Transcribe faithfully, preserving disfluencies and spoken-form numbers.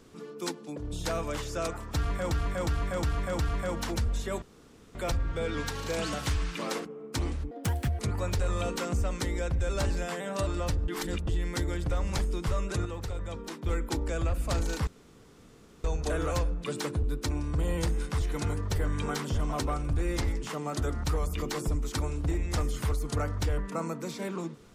Tu puxava saco, eu, eu, eu, eu, eu puxei o cabelo dela. Enquanto ela dança, amiga dela já enrolou. E o Jimmy gosta muito de onde louca, caga pro twerko que ela faz. Ela gosta de dormir, diz que me queima e me chama bandido. Me chama de gosto que eu tô sempre escondido. Tanto esforço pra quê? Pra me deixar iludido.